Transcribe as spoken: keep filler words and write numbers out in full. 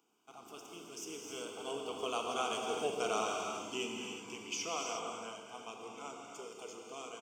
Am fost inclusiv, am avut o colaborare cu opera din Timișoara, unde am adunat ajutoare